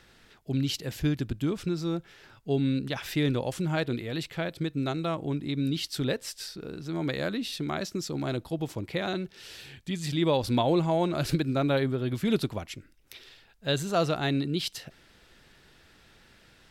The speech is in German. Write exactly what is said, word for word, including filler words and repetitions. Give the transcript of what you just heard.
um nicht erfüllte Bedürfnisse, um ja, fehlende Offenheit und Ehrlichkeit miteinander und eben nicht zuletzt, äh, sind wir mal ehrlich, meistens um eine Gruppe von Kerlen, die sich lieber aufs Maul hauen, als miteinander über ihre Gefühle zu quatschen. Es ist also ein nicht